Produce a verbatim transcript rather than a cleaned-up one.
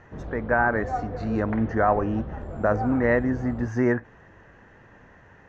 pegar esse Dia Mundial aí das Mulheres e dizer